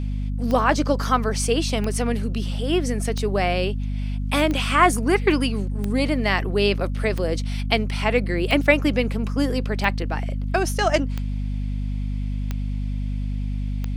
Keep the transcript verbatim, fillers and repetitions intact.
logical conversation with someone who behaves in such a way and has literally ridden that wave of privilege and pedigree and frankly been completely protected by it. Oh, still, and